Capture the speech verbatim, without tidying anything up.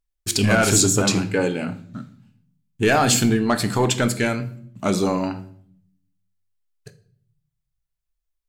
Immer ja, das ist einfach geil, ja. Ja, ich finde, ich mag den Coach ganz gern. Also